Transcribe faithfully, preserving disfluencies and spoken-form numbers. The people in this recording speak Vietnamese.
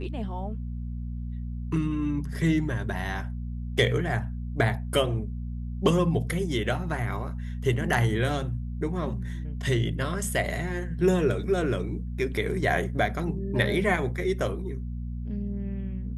quỹ này không? Ừm, khi mà bà kiểu là bà cần bơm một cái gì đó vào á, thì nó đầy lên đúng Ừ. không, thì nó sẽ lơ lửng lơ lửng kiểu kiểu vậy. Bà có nảy Lơ ra một cái ý tưởng gì không? Ừm,